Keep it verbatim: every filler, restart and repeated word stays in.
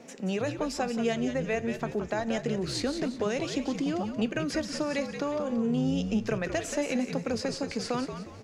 Ni responsabilidad, ni deber, ni facultad, ni atribución del Poder Ejecutivo, ni pronunciarse sobre esto, ni intrometerse en estos procesos que son